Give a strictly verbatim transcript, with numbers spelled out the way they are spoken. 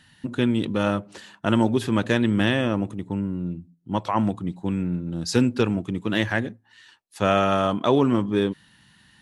ممكن يبقى أنا موجود في مكانٍ ما، ممكن يكون مطعم، ممكن يكون center، ممكن يكون أي حاجة، فأول ما ب